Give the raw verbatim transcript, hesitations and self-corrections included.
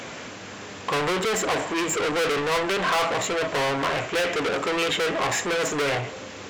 Convergence of winds over the northern half of Singapore might have led to the accumulation of snows there.